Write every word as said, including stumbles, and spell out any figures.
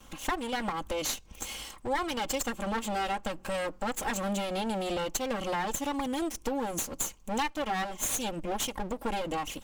Familia Mateș. Oamenii aceștia frumoși ne arată că poți ajunge în inimile celorlalți rămânând tu însuți, natural, simplu și cu bucurie de a fi.